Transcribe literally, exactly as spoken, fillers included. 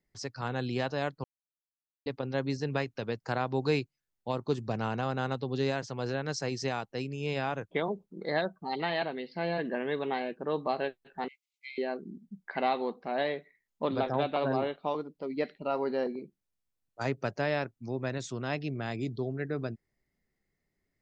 से खाना लिया था यार, थोड़े पंद्रह बीस दिन भाई तबीयत खराब हो गई। और कुछ बनाना बनाना तो मुझे यार समझ रहा है ना सही से आता ही नहीं है यार। क्यों? यार खाना यार हमेशा यार घर में बनाया करो, बाहर का खाना यार खराब होता है। और बताऊं लगातार कल, बाहर का खाओगे तो तबीयत खराब हो जाएगी। भाई पता है यार वो मैंने सुना है कि मैगी दो मिनट में बन